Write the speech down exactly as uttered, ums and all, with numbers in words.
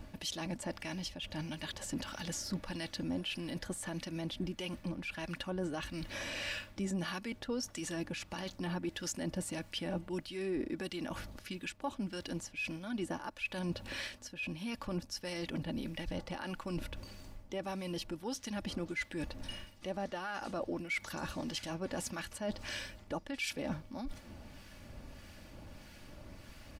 Habe ich lange Zeit gar nicht verstanden und dachte, das sind doch alles super nette Menschen, interessante Menschen, die denken und schreiben tolle Sachen. Diesen Habitus, dieser gespaltene Habitus nennt das ja Pierre Bourdieu, über den auch viel gesprochen wird inzwischen, ne? Dieser Abstand zwischen Herkunftswelt und dann eben der Welt der Ankunft. Der war mir nicht bewusst, den habe ich nur gespürt. Der war da, aber ohne Sprache und ich glaube, das macht es halt doppelt schwer, ne?